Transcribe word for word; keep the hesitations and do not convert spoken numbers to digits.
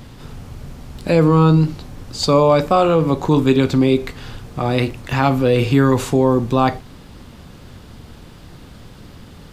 Hey everyone, so I thought of a cool video to make. I have a Hero four Black